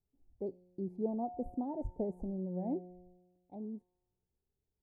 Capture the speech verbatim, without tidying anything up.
that if you're not the smartest person in the room and you've